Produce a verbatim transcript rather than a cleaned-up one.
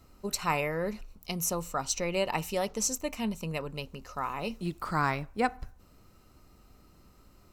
tired and so frustrated. I feel like this is the kind of thing that would make me cry. You'd cry. Yep.